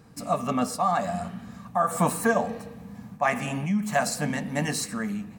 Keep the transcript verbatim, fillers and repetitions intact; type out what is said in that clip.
of the Messiah are fulfilled by the New Testament ministry